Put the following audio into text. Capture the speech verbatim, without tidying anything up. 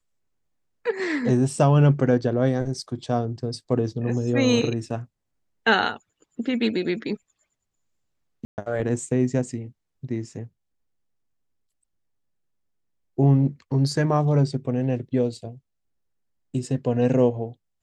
Ese está bueno, pero ya lo habían escuchado, entonces por eso no me dio Sí. risa. Ah, pi, pi, pi, pi, pi. A ver, este dice así, dice, un, un semáforo se pone nervioso y se pone rojo.